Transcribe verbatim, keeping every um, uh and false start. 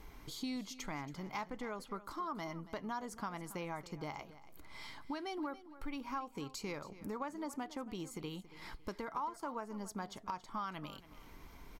huge trend, and epidurals were common, but not as common as they are today. Women were pretty healthy too. There wasn't as much obesity, but there also wasn't as much autonomy.